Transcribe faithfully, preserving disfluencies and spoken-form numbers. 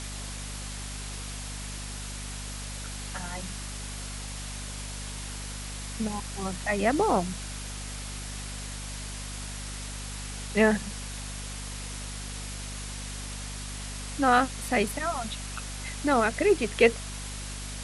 Ai, nossa, aí é bom. É. Nossa, isso é ótimo. Não, eu acredito que